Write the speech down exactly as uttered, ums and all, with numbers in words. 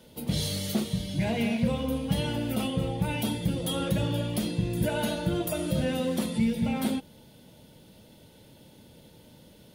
Ngày không em lòng anh tựa đông, giờ cứ băng rêu chiều tan.